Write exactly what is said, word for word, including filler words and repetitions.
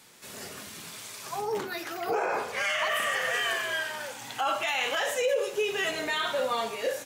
Oh my god. Okay, let's see who can keep it in their mouth the longest.